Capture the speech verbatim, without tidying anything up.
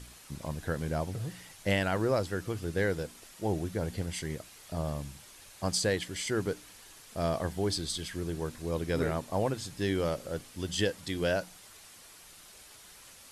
on the Current Mood album. Uh-huh. And I realized very quickly there that, whoa, we've got a chemistry um, on stage for sure, but uh, our voices just really worked well together. Right. I, I wanted to do a, a legit duet.